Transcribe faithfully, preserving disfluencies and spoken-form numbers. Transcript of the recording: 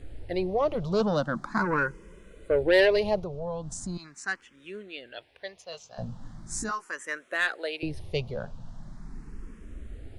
and he wondered little at her power, for rarely had the world seen such union of princess and sylphis in that lady's figure.